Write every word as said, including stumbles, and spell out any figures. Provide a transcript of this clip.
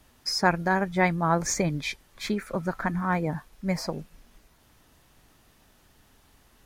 Sardar Jaimal Singh, chief of the Kanhaiya Misl.